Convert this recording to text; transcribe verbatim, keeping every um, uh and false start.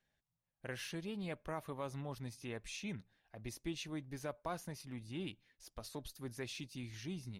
Расширение прав и возможностей общин обеспечивает безопасность людей, способствует защите их жизни